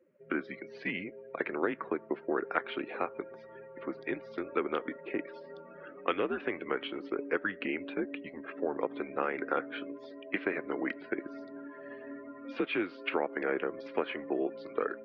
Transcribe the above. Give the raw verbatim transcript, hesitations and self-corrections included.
But as you can see, I can right click before it actually happens. If it was instant, that would not be the case. Another thing to mention is that every game tick, you can perform up to nine actions, if they have no wait phase, such as dropping items, fleshing bolts, and darts.